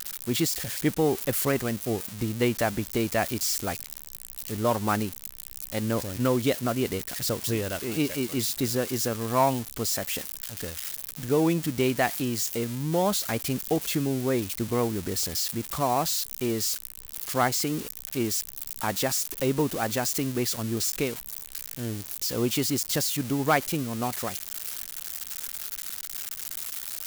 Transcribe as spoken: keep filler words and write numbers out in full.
which is people afraid when oh the data, big data, it's like a lot of money, and no, right. no yet, not yet data. So, so yeah, that it, it is is a is a wrong perception. Okay. Going to data is a most, I think, optimal way to grow your business, because is pricing is adjust able to adjusting based on your scale. Mm. So which is it's just you do right thing or not right.